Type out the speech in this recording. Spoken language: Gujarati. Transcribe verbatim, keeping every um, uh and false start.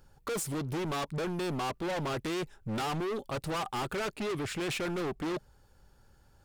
ચોક્કસ વૃદ્ધિ માપદંડને માપવા માટે નામું અથવા આંકડાકીય વિશ્લેષણનો ઉપયોગ